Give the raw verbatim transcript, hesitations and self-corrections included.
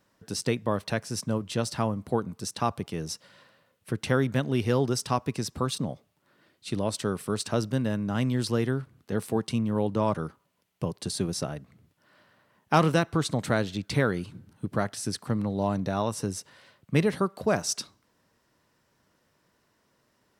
The State Bar of Texas note just how important this topic is. For Terry Bentley Hill, this topic is personal. She lost her first husband and nine years later, their fourteen-year-old daughter, both to suicide. Out of that personal tragedy, Terry, who practices criminal law in Dallas, has made it her quest